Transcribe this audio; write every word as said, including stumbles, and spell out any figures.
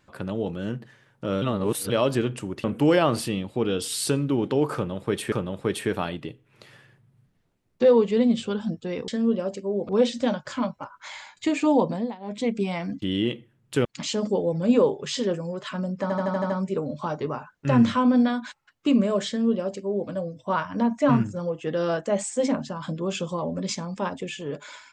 可能我们呃了了解的主题多样性或者深度都可能会缺可能会缺乏一点。对，我觉得你说的很对，深入了解过我，我也是这样的看法。就是说，我们来到这边生活，我们有试着融入他们当当当当地的文化，对吧？但嗯他们呢，并没有深入了解过我们的文化。那这样子嗯呢，我觉得在思想上，很多时候我们的想法就是